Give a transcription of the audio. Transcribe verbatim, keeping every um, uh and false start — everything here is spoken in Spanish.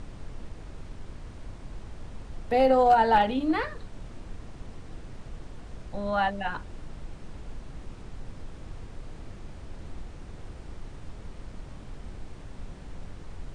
Pero a la harina o a la...